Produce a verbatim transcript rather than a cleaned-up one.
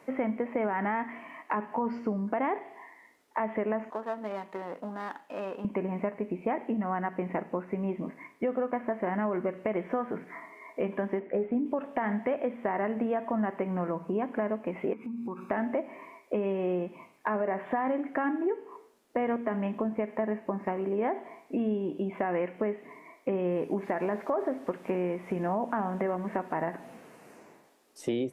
adolescentes se van a acostumbrar a hacer las cosas mediante una eh, inteligencia artificial y no van a pensar por sí mismos. Yo creo que hasta se van a volver perezosos. Entonces es importante estar al día con la tecnología, claro que sí, es importante eh, abrazar el cambio, pero también con cierta responsabilidad y, y saber pues eh, usar las cosas, porque si no, ¿a dónde vamos a parar? Sí,